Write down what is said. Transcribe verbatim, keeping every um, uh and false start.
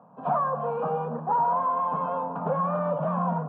Help me in the pain. Yeah, yeah.